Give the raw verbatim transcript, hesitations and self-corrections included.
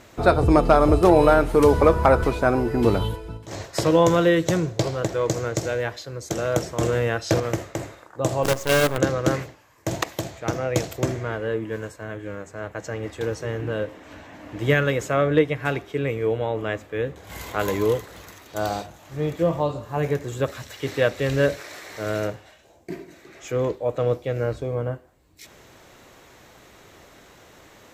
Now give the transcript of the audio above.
Barcha xizmatlarimizni onlayn to'lov qilib xarid qilishlari mumkin bo'ladi. Assalomu alaykum, hurmatli obunachilar, yaxshimisizlar? Sog'lik yaxshimi? Xudo xolasa, mana mana shu anariga qo'ymadi, uylanasan, uylanasan, qachongacha yurasan endi deganligi sabab, lekin hali kelin yo'qmi oldin aytib qo'y. Hali yo'q. Shuning uchun hozir harakati juda qattiq ketyapti. Endi shu otam o'tgandan so'ng mana